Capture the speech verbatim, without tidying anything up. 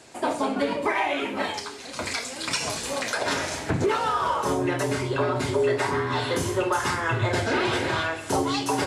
Something brave! No! Never see all she's the eyes. The reason why I'm in a